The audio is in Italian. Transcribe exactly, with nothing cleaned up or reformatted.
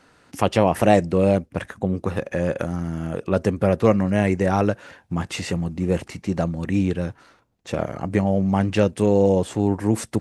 Faceva freddo, eh, perché comunque eh, eh, la temperatura non era ideale, ma ci siamo divertiti da morire. Cioè, abbiamo mangiato sul rooftop